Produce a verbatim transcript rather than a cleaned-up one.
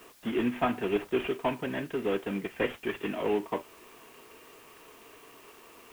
Die infanteristische Komponente sollte im Gefecht durch den Eurocop